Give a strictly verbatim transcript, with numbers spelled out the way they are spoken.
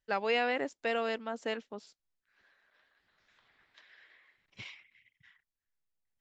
La voy a ver, espero ver más elfos.